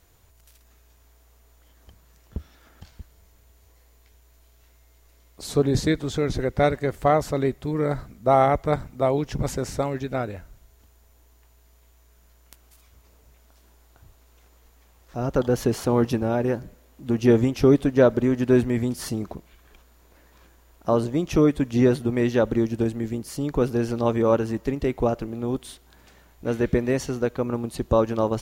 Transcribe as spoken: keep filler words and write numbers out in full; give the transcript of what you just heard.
Solicito, senhor secretário, que faça a leitura da ata da última sessão ordinária. A ata da sessão ordinária do dia vinte e oito de abril de dois mil e vinte e cinco. Aos vinte e oito dias do mês de abril de dois mil e vinte e cinco, às dezenove horas e trinta e quatro minutos, nas dependências da Câmara Municipal de Nova